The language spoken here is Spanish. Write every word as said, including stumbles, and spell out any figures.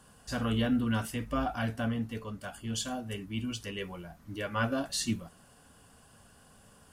desarrollando una cepa altamente contagiosa del virus del ébola, llamada Shiva.